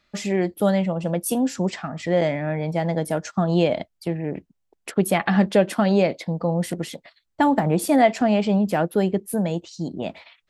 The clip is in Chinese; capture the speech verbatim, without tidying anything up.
是做那种什么金属厂之类的人，人家那个叫创业，就是出家啊，叫创业成功，是不是？但我感觉现在创业是你只要做一个自媒体，